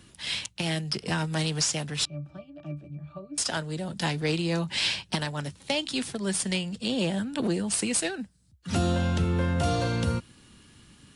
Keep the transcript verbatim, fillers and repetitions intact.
And uh, my name is Sandra Champlain. I've been your host on We Don't Die Radio, and I want to thank you for listening, and we'll see you soon.